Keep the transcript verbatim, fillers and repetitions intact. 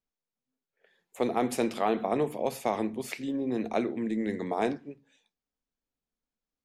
Von einem zentralen Bahnhof aus fahren Buslinien in alle umliegenden Gemeinden.